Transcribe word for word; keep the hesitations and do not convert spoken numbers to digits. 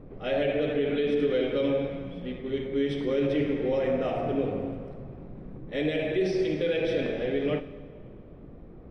I had the privilege to welcome Shri Piyush Goyal ji to Goa in the afternoon. And at this interaction, I will not